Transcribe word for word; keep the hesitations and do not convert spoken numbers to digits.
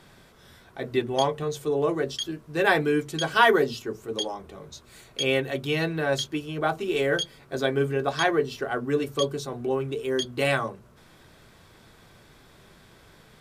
I did long tones for the low register. Then I moved to the high register for the long tones. And again, uh, speaking about the air, as I move into the high register, I really focus on blowing the air down.